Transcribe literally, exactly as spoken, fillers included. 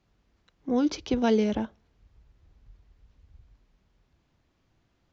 мультики валера